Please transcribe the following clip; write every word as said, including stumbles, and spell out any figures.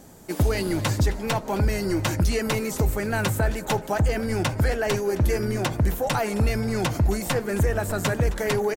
kwenyu checking up a menu ndiye minister of finance alikopa M U vela iwe game you before I name you kuisebenzela sazaleka iwe